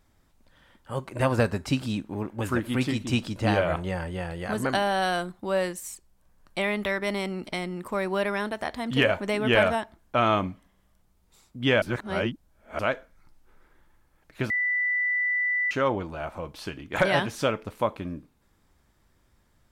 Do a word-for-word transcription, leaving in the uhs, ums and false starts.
Okay, that was at the Tiki, was Freaky, the Freaky Tiki, Tiki Tavern. Yeah, yeah, yeah. yeah. Was, uh, was Aaron Durbin and, and Corey Wood around at that time too? Yeah. Were they were yeah. part of that? Um, yeah. Right. Right. Because the show with Laugh Hub City. I yeah. had to set up the fucking